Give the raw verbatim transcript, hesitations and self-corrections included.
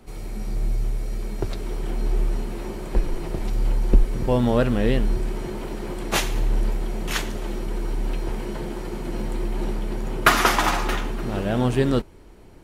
No puedo moverme bien. Vale, vamos viendo.